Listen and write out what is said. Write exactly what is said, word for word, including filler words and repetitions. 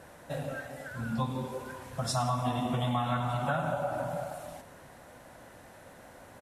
untuk bersama menjadi penyemangat kita